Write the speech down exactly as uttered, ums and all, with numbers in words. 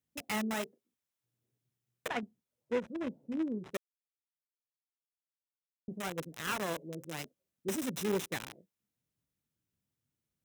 and like, like it was really huge. Until I was an adult was like, this is a Jewish guy.